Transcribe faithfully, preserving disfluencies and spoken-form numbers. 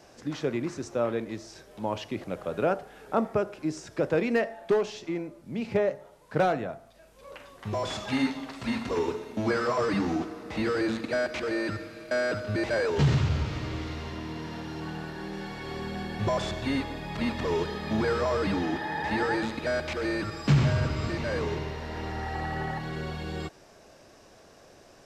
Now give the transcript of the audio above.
Slišali ni sestavljen iz moških na kvadrat, ampak iz Katarine Toš in Mihe Kralja. Moški people, where are you? Here is Katrin and Michael. Moški people, where are you? Here is Katrin and Michael.